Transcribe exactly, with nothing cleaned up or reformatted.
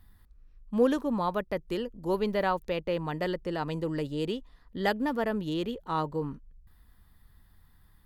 முலுகு மாவட்டத்தில் கோவிந்தராவ்பேட்டை மண்டலத்தில் அமைந்துள்ள ஏரி லக்னவரம் ஏரி ஆகும்.